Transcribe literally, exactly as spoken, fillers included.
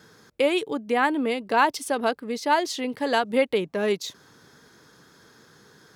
एहि उद्यानमे गाछसभक विशाल शृंखला भेटैत अछि।